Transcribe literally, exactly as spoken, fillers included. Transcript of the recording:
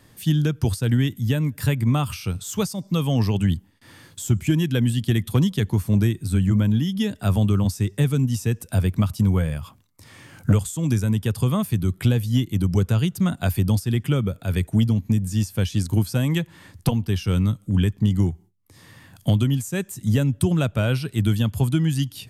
Field pour saluer Ian Craig Marsh, soixante-neuf ans aujourd'hui. Ce pionnier de la musique électronique a cofondé The Human League avant de lancer Heaven dix-sept avec Martin Ware. Leur son des années quatre-vingts, fait de clavier et de boîte à rythme, a fait danser les clubs avec We Don't Need This Fascist Groove Sang, Temptation ou Let Me Go. En deux mille sept, Ian tourne la page et devient prof de musique,